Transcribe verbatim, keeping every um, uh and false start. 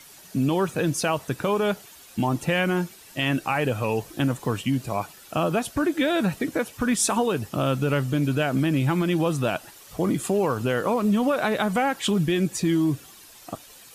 North and South Dakota, Montana, and Idaho, and of course Utah. Uh, that's pretty good. I think that's pretty solid uh, that I've been to that many. How many was that? twenty-four there. Oh, and you know what? I, I've actually been to